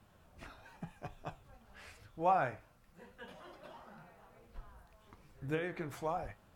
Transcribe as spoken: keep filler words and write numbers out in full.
Why? They can fly.